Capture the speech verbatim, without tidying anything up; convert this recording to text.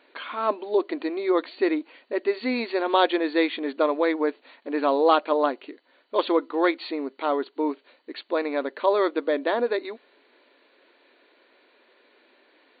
calm look into New York City, that disease and homogenization is done away with, and there's a lot to like here. Also a great scene with Powers Boothe explaining how the color of the bandana that you